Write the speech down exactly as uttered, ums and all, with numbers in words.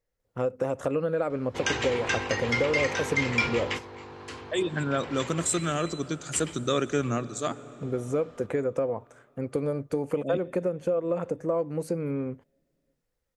هت... هتخلونا نلعب الماتشات الجايه، حتى كان الدوري هيتحسب من دلوقتي. ايوه، احنا لو, لو كنا خسرنا النهارده كنت انت حسبت الدوري كده النهارده، صح؟ بالظبط كده طبعا. انتوا انتوا في الغالب كده ان شاء الله هتطلعوا بموسم